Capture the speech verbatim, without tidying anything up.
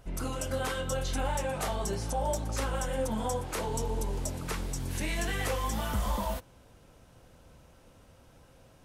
Could climb much higher all this whole time. Oh, oh. Feel it on my own.